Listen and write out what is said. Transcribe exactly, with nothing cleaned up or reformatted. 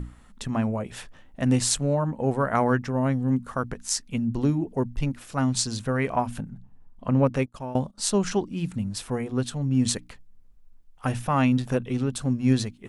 to my wife, and they swarm over our drawing-room carpets in blue or pink flounces very often, on what they call social evenings for a little music. I find that a little music